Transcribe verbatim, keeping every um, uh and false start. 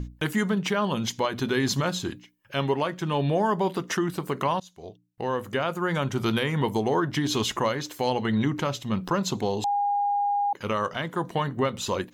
If you've been challenged by today's message and would like to know more about the truth of the gospel or of gathering unto the name of the Lord Jesus Christ following New Testament principles, at our Anchor Point website